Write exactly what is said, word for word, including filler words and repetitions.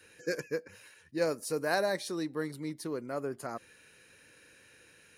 Yeah, so that actually brings me to another topic.